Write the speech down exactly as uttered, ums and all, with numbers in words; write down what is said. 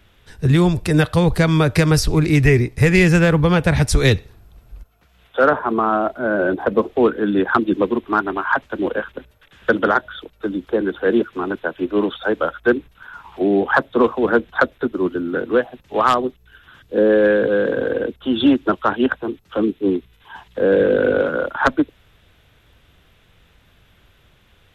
اليوم كنلقاو كم كمسؤول اداري، هذه زاد ربما طرحت سؤال صراحه. ما أه نحب نقول اللي حمدي مبروك معنا مع حتى مؤاخذه، بل بالعكس وقت اللي كان الفريق معناتها في ظروف صعيبه خدم وحتى روحه هز حتى صدره للواحد وعاود أه كي جيت نلقاه يختم فهمتني. أه حبيت